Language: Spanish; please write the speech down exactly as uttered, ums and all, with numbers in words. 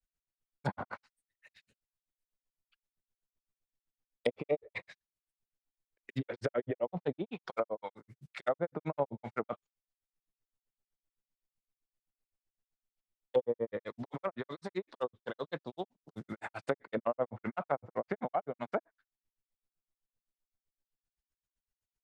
Es que yo, o sea, yo lo conseguí, pero creo que tú no confirmaste. Eh, bueno, yo lo conseguí, pero creo que tú dejaste que no la confirmaste la reservación o algo, no sé.